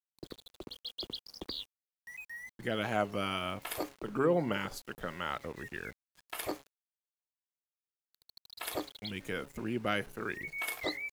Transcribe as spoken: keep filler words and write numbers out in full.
We gotta have uh, the grill master come out over here. We'll make it three by three.